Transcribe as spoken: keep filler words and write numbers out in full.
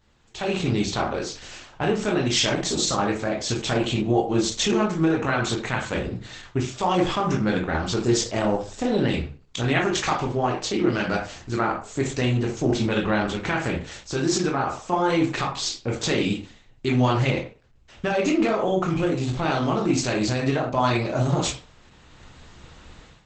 taking these tablets. I didn't feel any shakes or side effects of taking what was two hundred milligrams of caffeine with five hundred milligrams of this L-theanine. And the average cup of white tea, remember, is about fifteen to forty milligrams of caffeine. So this is about five cups of tea in one hit. Now, it didn't go all completely to plan. On one of these days, I ended up buying a large